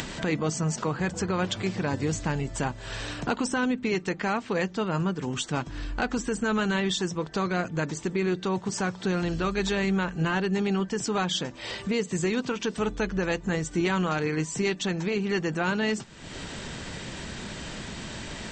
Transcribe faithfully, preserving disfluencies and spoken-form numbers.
pa i bosansko-hercegovačkih radiostanica. Ako sami pijete kafu, eto vama društva. Ako ste s nama najviše zbog toga da biste bili u toku s aktuelnim događajima, naredne minute su vaše. Vijesti za jutro četvrtak, devetnaesti januar ili siječanj dvije hiljade dvanaeste.